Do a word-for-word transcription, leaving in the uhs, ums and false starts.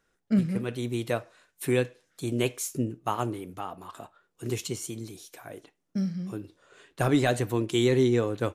Wie mhm. können wir die wieder für die Nächsten wahrnehmbar machen? Und das ist die Sinnlichkeit. Mhm. Und da habe ich also von Gehry oder